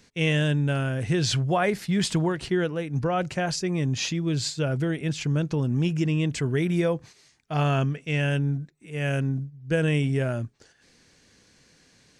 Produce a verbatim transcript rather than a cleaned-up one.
And uh, his wife used to work here at Leighton Broadcasting, and she was uh, very instrumental in me getting into radio, um, and and been a uh,